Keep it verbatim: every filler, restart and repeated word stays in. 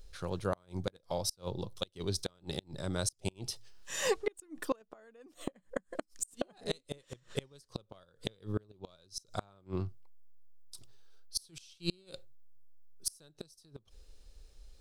natural drawing, but it also looked like it was done in M S Paint. Get some clip art in there. Yeah, it, it, it, it was clip art. It, it really was. Um, so she sent this to the